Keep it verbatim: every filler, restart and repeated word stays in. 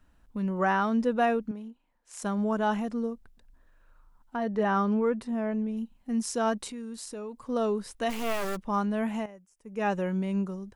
when round about me somewhat I had looked, I downward turned me, and saw two so close the hair upon their heads together mingled,